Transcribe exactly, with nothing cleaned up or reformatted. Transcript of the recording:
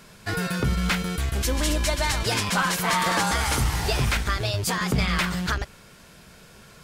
Do we hit the ground? Yeah, boss out. Yeah, I'm in charge now. I'm a